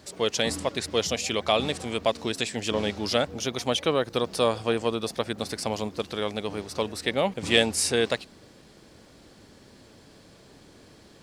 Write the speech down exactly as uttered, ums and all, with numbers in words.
społeczeństwa, tych społeczności lokalnych. W tym wypadku jesteśmy w Zielonej Górze. Grzegorz Maćkowiak, doradca wojewody do spraw jednostek samorządu terytorialnego województwa lubuskiego, więc taki